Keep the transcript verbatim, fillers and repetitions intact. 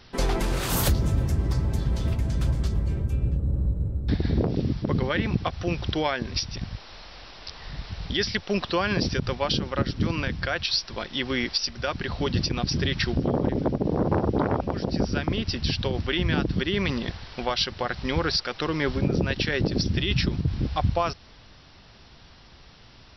Поговорим о пунктуальности. Если пунктуальность — это ваше врожденное качество, и вы всегда приходите на встречу вовремя, то вы можете заметить, что время от времени ваши партнеры, с которыми вы назначаете встречу, опаздывают.